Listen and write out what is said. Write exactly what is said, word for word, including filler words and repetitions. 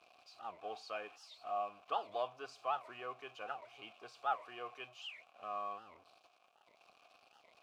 on both sides. Um, don't love this spot for Jokic. I don't hate this spot for Jokic. Um,